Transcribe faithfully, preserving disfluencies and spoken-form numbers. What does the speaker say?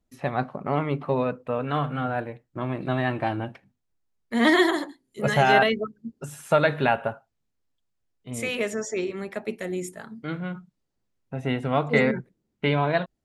sistema económico, todo. No, no, dale, no me, no me dan ganas. O No, yo era sea, igual. solo hay plata. Y, Sí, eso sí, muy capitalista. ujú. Así, supongo que Sí. si me voy a